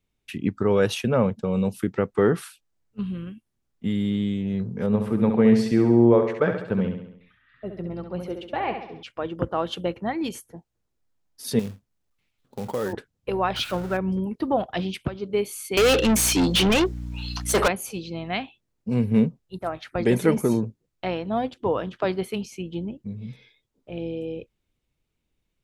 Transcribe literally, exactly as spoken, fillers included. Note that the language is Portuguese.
e pro oeste não. Então eu não fui para Perth Uhum. e eu não fui, não conheci o Outback também. Eu também não conheci o Outback. A gente pode botar o Outback na lista. Sim, concordo. Eu acho que é um lugar muito bom. A gente pode descer em Sydney. Você conhece Sydney, né? Uhum. Então a gente pode Bem descer tranquilo. Em... É, não é de boa. A gente pode descer em Sydney. Uhum. É...